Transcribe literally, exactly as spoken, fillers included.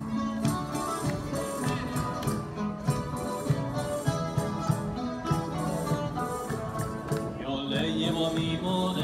Io lei e mi